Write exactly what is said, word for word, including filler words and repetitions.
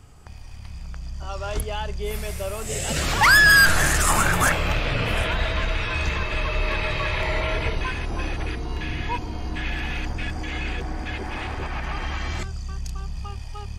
हाँ भाई यार गेम में दरो